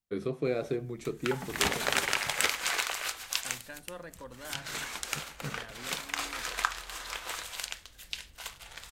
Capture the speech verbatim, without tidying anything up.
Eso fue hace mucho tiempo. Alcanzo a recordar que había